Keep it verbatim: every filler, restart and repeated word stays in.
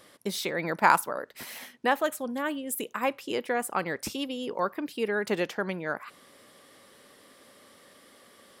is sharing your password. Netflix will now use the I P address on your T V or computer to determine your